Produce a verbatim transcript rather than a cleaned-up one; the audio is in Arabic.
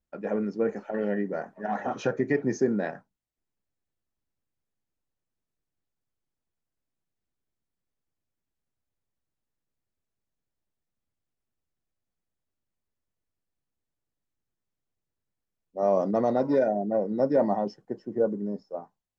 دي بالنسبه لي كانت حاجه غريبه يعني يعني شككتني سنه يعني. اه انما ناديه، ناديه ما شكتش فيها بجنيه الصراحه.